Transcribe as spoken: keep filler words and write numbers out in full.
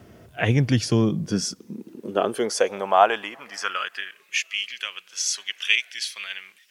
eigentlich so das unter Anführungszeichen normale Leben dieser Leute spiegelt, aber das so geprägt ist von einem